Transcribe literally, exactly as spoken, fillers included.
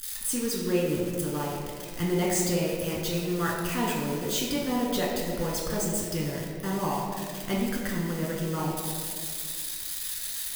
Patsy was radiant with delight, and the next day Aunt Jane remarked casually that she did not object to the boy's presence at dinner at all, and he could come whenever he liked.